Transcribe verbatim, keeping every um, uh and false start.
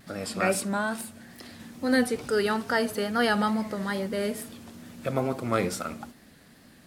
お願いします。お願いします。同じくよんかい生の山本真由です。山本真由さん、